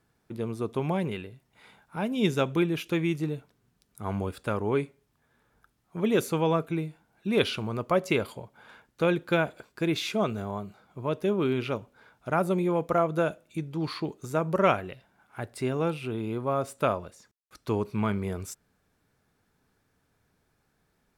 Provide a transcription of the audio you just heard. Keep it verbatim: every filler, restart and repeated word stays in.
людям затуманили, они и забыли, что видели. А мой второй в лес уволокли, лешему на потеху. Только крещеный он, вот и выжил. Разум его, правда, и душу забрали, а тело живо осталось. В тот момент